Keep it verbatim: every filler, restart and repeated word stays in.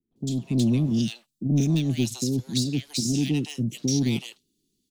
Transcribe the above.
twenty twenty-one, the memory of his birth might have started it and slowed it.